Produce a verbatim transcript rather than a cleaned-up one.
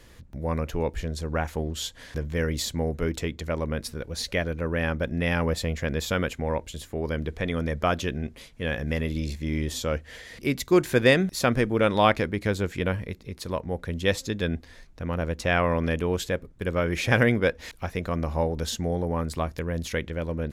one or two options of raffles, the very small boutique developments that were scattered around. But now we're seeing trend. There's so much more options for them depending on their budget and, you know, amenities views. So it's good for them. Some people don't like it because of, you know, it, it's a lot more congested and they might have a tower on their doorstep, a bit of overshadowing. But I think on the whole, the smaller ones like the Wren Street development